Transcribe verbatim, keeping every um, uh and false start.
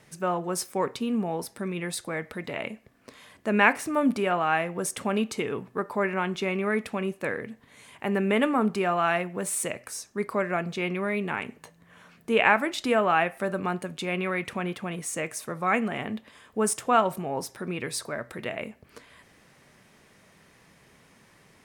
was fourteen moles per meter squared per day. The maximum D L I was twenty-two, recorded on January twenty-third, and the minimum D L I was six, recorded on January ninth. The average D L I for the month of January twenty twenty-six for Vineland was twelve moles per meter square per day.